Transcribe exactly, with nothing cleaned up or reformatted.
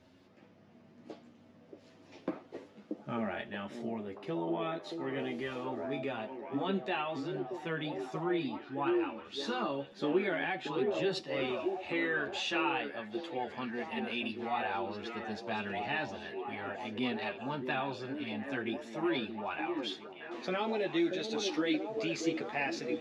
All right, now for the kilowatts, we're gonna go, we got one thousand thirty-three watt hours. So, so we are actually just a hair shy of the twelve eighty watt hours that this battery has in it. We are again at one thousand thirty-three watt hours. So now I'm gonna do just a straight D C capacity